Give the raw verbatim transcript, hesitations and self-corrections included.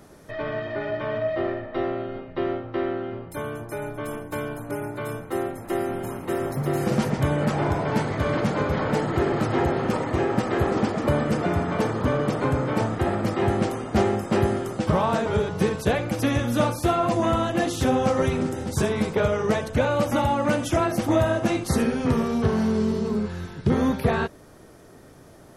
Private detectives are so unassuring. Cigarette girls are untrustworthy too. Who can